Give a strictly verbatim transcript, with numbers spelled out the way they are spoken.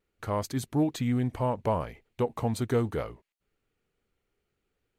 Cast is brought to you in part by .com to go go.